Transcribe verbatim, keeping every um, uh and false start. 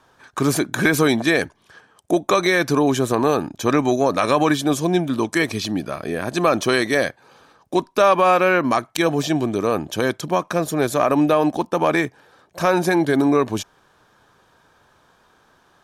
그래서, 그래서 이제 꽃가게에 들어오셔서는 저를 보고 나가버리시는 손님들도 꽤 계십니다. 예, 하지만 저에게 꽃다발을 맡겨보신 분들은 저의 투박한 손에서 아름다운 꽃다발이 탄생되는 걸 보시